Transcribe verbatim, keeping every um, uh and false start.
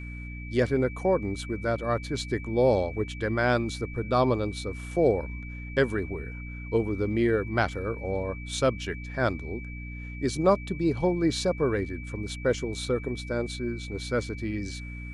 yet in accordance with that artistic law which demands the predominance of form everywhere over the mere matter or subject handled, is not to be wholly separated from the special circumstances, necessities,